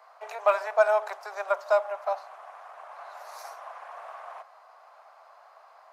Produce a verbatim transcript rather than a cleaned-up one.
की मर्जी बने वो कितने दिन रखता है अपने पास।